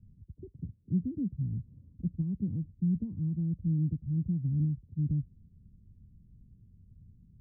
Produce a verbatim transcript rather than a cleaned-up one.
Im Gegenteil, es warten auf sie Bearbeitungen bekannter Weihnachtslieder